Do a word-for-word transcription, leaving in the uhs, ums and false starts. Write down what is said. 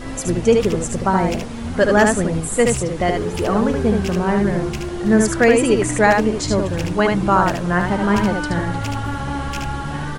It was ridiculous to buy it, but Leslie insisted that it was the only thing for my room, and those crazy, extravagant children went and bought it when I had my head turned.